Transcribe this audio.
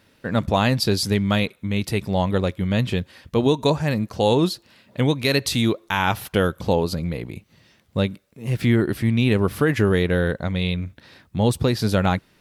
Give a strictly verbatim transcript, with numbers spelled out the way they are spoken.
certain appliances, they might may take longer, like you mentioned, but we'll go ahead and close and we'll get it to you after closing, maybe. Like if you if you need a refrigerator, I mean, most places are not